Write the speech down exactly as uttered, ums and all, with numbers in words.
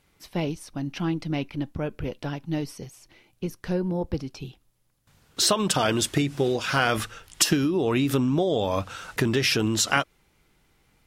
face when trying to make an appropriate diagnosis is comorbidity. Sometimes people have two or even more conditions at